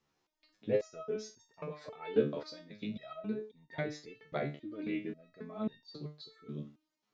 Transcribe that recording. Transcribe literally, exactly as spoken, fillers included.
Letzteres ist aber vor allem auf seine geniale, ihm geistig weit überlegene Gemahlin zurückzuführen.